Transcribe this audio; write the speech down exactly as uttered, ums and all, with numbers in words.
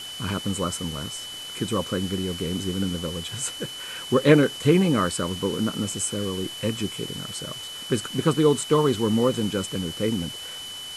uh, happens less and less. Kids are all playing video games, even in the villages. We're entertaining ourselves, but we're not necessarily educating ourselves. Because the old stories were more than just entertainment.